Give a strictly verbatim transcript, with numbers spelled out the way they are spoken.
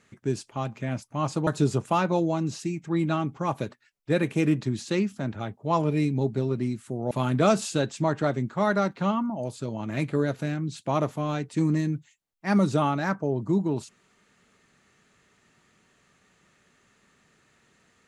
This podcast possible is a five oh one c three nonprofit dedicated to safe and high-quality mobility for all. Find us at smart driving car dot com, also on Anchor F M, Spotify, TuneIn, Amazon, Apple, Google.